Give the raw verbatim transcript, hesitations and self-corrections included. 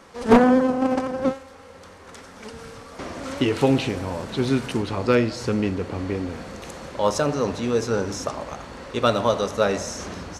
野蜂群哦，就是筑巢在神明的旁边的。哦，像这种机会是很少啦，一般的话都是在